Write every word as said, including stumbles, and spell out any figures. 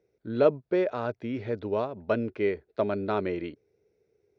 لب پہ آتی ہے دعا بن کے تمنا میری